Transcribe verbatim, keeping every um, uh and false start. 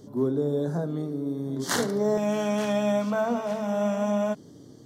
گل همیشه من